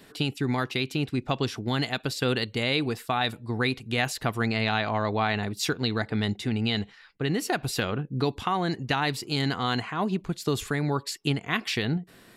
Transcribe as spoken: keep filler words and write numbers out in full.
fifteenth through March eighteenth, we publish one episode a day with five great guests covering A I R O I, and I would certainly recommend tuning in. But in this episode, Gopalan dives in on how he puts those frameworks in action.